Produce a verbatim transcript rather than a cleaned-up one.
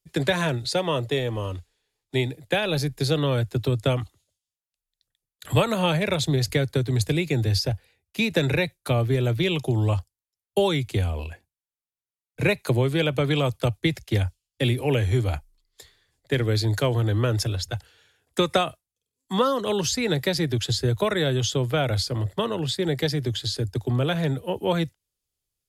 sitten tähän samaan teemaan, niin täällä sitten sanoo, että tuota, vanhaa herrasmieskäyttäytymistä liikenteessä kiitän rekkaa vielä vilkulla oikealle. Rekka voi vieläpä vilauttaa pitkiä, eli ole hyvä. Terveisin Kauhanen Mäntsälästä. Tota, mä oon ollut siinä käsityksessä, ja korjaa jos se on väärässä, mutta mä oon ollut siinä käsityksessä, että kun mä lähden ohi